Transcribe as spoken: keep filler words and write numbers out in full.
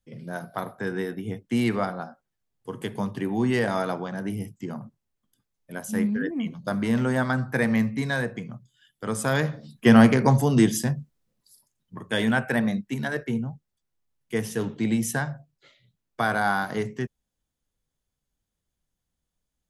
en la parte de digestiva, la, porque contribuye a la buena digestión, el aceite mm. de pino. También lo llaman trementina de pino. Pero sabes que no hay que confundirse, porque hay una trementina de pino que se utiliza para este